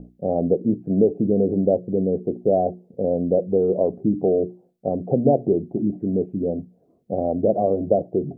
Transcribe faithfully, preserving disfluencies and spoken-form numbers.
um, that Eastern Michigan is invested in their success, and that there are people um, connected to Eastern Michigan um, that are invested